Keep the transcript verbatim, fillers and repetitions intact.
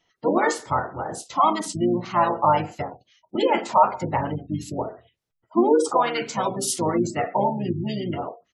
The worst part was Thomas knew how I felt. We had talked about it before. Who's going to tell the stories that only we know?